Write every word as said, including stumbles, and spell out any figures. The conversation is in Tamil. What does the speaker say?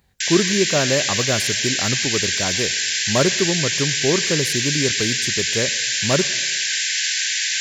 குறுகிய கால அவகாசத்தில் அனுப்புவதற்காக மருத்துவம் மற்றும் போர்க்கள செவிலியர் பயிற்சி பெற்ற மருத்துவ